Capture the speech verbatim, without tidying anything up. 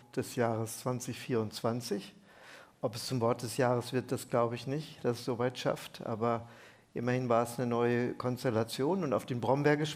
des Jahres zwanzig vierundzwanzig. Ob es zum Wort des Jahres wird, das glaube ich nicht, dass es so weit schafft. Aber immerhin war es eine neue Konstellation. Und auf den Brombeergeschmack